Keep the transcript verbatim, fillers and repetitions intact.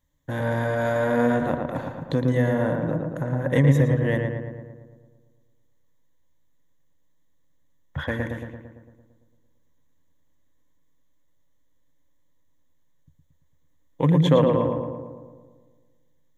آه لا دنيا. لا آه إيمي سمير غانم. تخيل. قول إن شاء الله.